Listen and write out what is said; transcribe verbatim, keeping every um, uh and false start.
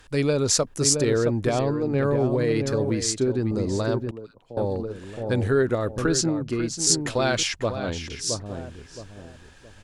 They led us up the stair and down the narrow way till we stood in the lamplit hall and heard our prison gates clash behind us.